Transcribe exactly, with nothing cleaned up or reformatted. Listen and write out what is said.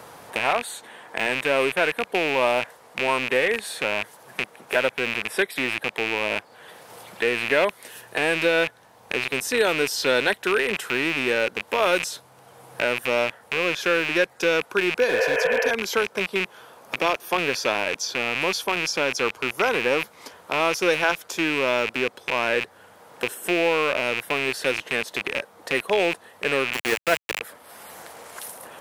the house, and uh, we've had a couple uh, warm days. Uh, I think we got up into the sixties a couple uh, days ago, and uh, as you can see on this uh, nectarine tree, the uh, the buds have uh, really started to get uh, pretty big. So it's a good time to start thinking about fungicides. Uh, most fungicides are preventative, uh, so they have to uh, be applied before uh, the fungus has a chance to get take hold in order to be effective.